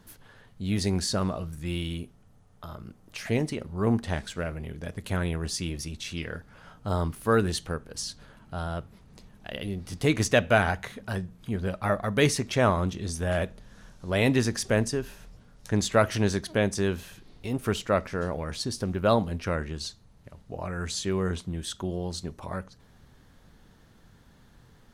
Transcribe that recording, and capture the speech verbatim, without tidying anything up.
using some of the um, transient room tax revenue that the county receives each year um, for this purpose. Uh, to take a step back, uh, you know, the, our, our basic challenge is that land is expensive, construction is expensive, infrastructure or system development charges, you know, water, sewers, new schools, new parks,